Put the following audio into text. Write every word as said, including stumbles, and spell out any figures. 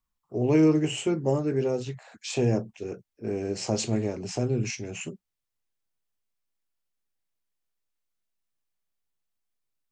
Olay örgüsü bana da birazcık şey yaptı, e, saçma geldi. Sen ne düşünüyorsun?